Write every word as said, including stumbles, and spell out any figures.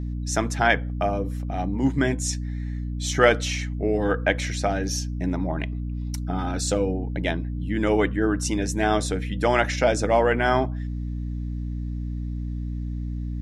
some type of uh, movement, stretch, or exercise in the morning. Uh, so again, you know what your routine is now. So if you don't exercise at all right now,